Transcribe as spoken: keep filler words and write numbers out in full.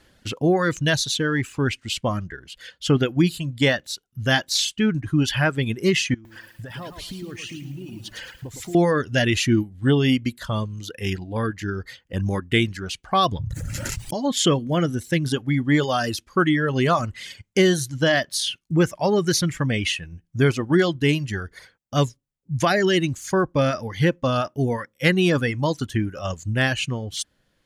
or, if necessary, first responders, so that we can get that student who is having an issue the help he or she needs before that issue really becomes a larger and more dangerous problem. Also, one of the things that we realized pretty early on is that with all of this information, there's a real danger of violating FERPA or HIPAA or any of a multitude of national